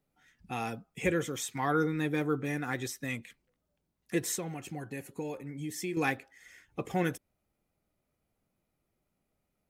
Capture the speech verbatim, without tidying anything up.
Uh, hitters are smarter than they've ever been. I just think it's so much more difficult. And you see like opponents